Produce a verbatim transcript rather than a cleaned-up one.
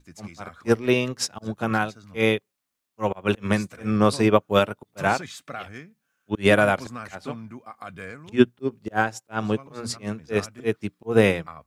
compartir links a un canal que probablemente no se iba a poder recuperar. Pudiera darse el caso. YouTube ya está muy consciente de este tipo de